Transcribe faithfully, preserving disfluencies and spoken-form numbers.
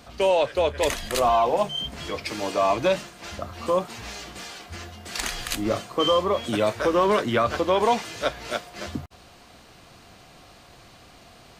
To, to, to, bravo. Još ćemo odavde. Tako. Jako dobro, jako dobro, jako dobro.